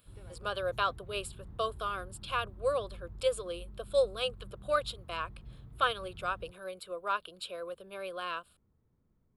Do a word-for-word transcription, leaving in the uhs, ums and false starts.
His mother about the waist with both arms, Tad whirled her dizzily the full length of the porch and back, finally dropping her into a rocking chair with a merry laugh.